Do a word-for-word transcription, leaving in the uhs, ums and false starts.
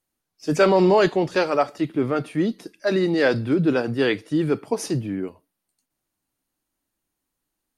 Cet amendement est contraire à l'article vingt-huit, alinéa deux de la directive procédure.